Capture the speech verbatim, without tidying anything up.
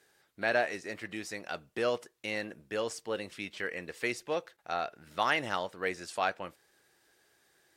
Meta is introducing a built-in bill splitting feature into Facebook. Uh, Vine Health raises five point five